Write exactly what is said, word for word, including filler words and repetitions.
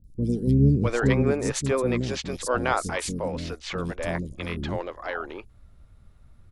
Whether England, Whether England is still in existence or not, I suppose, said Servadac in a tone of irony.